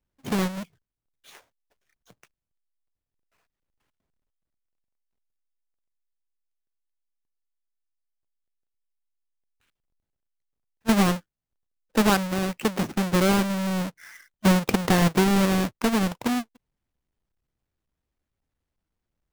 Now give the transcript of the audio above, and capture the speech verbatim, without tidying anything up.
يعني طبعًا، طبعًا كبدة اسكندراني أو كبدة عادية، طبعًا كل